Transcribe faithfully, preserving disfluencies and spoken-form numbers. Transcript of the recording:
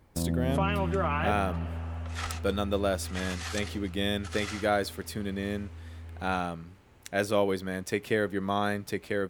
Instagram. Final drive. Um, but nonetheless, man, thank you again. Thank you guys for tuning in. Um, as always, man, take care of your mind, take care of